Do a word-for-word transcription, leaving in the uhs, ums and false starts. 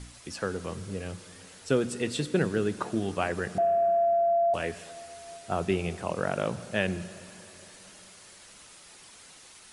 He's heard of them, you know. So it's it's just been a really cool, vibrant life uh, being in Colorado. And